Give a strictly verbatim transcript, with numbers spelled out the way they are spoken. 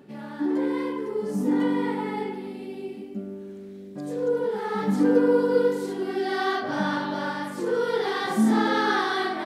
Tula, tula, baba, tula, sa.